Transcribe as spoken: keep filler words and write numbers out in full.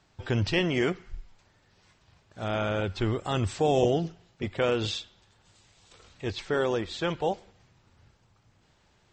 continue uh, to unfold because it's fairly simple.